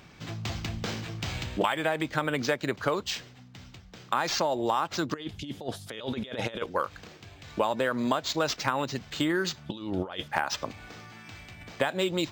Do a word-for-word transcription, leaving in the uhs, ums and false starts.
Why did I become an executive coach? I saw lots of great people fail to get ahead at work, while their much less talented peers blew right past them. That made me